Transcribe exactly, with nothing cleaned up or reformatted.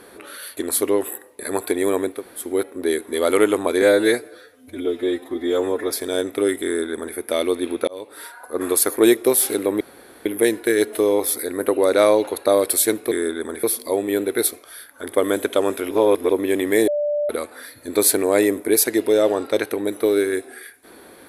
que nosotros hemos tenido un aumento supuesto de, de valor en los materiales, que es lo que discutíamos recién adentro y que le manifestaba a los diputados. Cuando se proyectos en dos mil veinte, estos, el metro cuadrado costaba ochocientos, que le manifestó a un millón de pesos. Actualmente estamos entre los dos, los dos millones y medio. Entonces no hay empresa que pueda aguantar este aumento de,